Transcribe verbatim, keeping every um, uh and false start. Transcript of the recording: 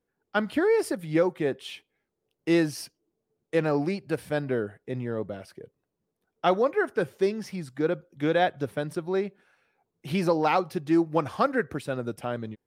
I'm curious if Jokic is an elite defender in Eurobasket. I wonder if the things he's good at, good at defensively, he's allowed to do one hundred percent of the time in